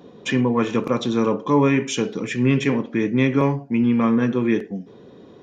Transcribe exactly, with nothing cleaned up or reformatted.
przyjmować do pracy zarobkowej przed osiągnięciem odpowiedniego minimalnego wieku